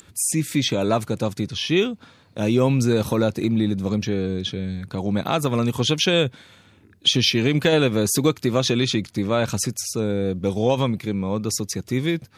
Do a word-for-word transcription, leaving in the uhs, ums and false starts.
ספציפי שעליו כתבתי את השיר. היום זה יכול להתאים לי לדברים ש, שקרו מאז, אבל אני חושב ש, ששירים כאלה וסוג הכתיבה שלי, שהיא כתיבה יחסית ברוב המקרים מאוד אסוציאטיבית,